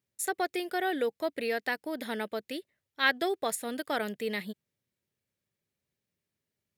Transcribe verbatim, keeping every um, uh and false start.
ବାଚସ୍ପତିଙ୍କର ଲୋକପ୍ରିୟତାକୁ ଧନପତି ଆଦୌ ପସନ୍ଦ କରନ୍ତି ନାହିଁ ।